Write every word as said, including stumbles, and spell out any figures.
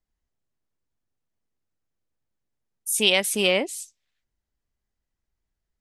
Sí, así es.